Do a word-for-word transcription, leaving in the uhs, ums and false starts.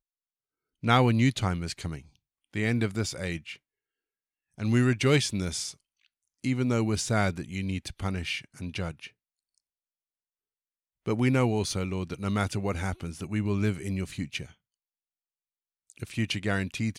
Now a new time is coming, the end of this age, and we rejoice in this, even though we're sad that you need to punish and judge. But we know also, Lord, that no matter what happens, that we will live in your future, a future guaranteed